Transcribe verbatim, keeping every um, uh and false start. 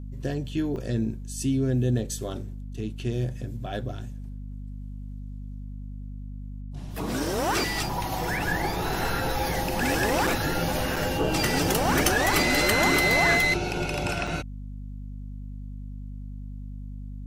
Thank you and see you in the next one. Take care and bye bye.